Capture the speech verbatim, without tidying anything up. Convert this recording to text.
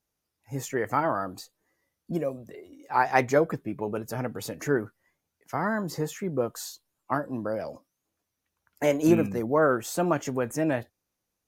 history of firearms, you know, I, I joke with people, but it's one hundred percent true. Firearms history books aren't in Braille. And even mm. if they were, so much of what's in a